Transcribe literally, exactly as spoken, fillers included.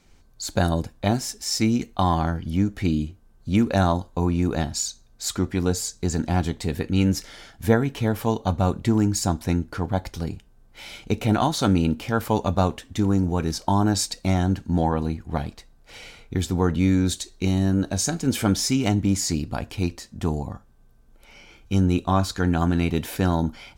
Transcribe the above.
spelled S C R U P U L O U S. Scrupulous is an adjective. It means very careful about doing something correctly. It can also mean careful about doing what is honest and morally right. Here's the word used in a sentence from C N B C by Kate Dorr. In the Oscar-nominated film